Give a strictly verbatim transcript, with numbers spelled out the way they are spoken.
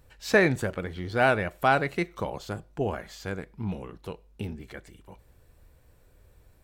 senza precisare a fare che cosa può essere molto indicativo.